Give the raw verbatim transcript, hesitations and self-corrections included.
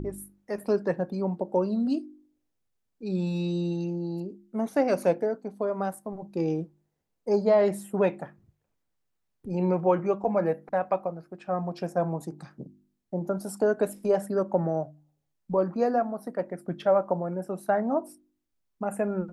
es esta alternativa un poco indie. Y no sé, o sea, creo que fue más como que ella es sueca. Y me volvió como la etapa cuando escuchaba mucho esa música. Entonces creo que sí ha sido como, volví a la música que escuchaba como en esos años, más en